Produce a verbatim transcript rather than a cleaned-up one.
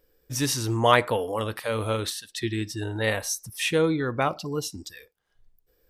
This is Michael, one of the co-hosts of Two Dudes in a Nest, the show you're about to listen to.